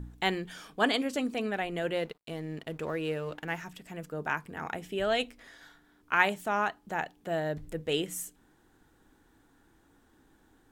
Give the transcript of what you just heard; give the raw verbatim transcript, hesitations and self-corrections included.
And one interesting thing that I noted in Adore You, and I have to kind of go back now, I feel like I thought that the the bass